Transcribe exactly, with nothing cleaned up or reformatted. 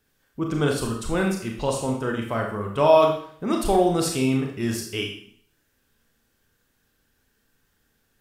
With the Minnesota Twins, a plus one thirty-five road dog, and the total in this game is eight.